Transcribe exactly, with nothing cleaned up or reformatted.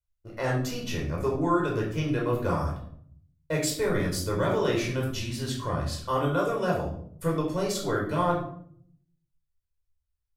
and teaching of the Word of the Kingdom of God. Experience the revelation of Jesus Christ on another level from the place where God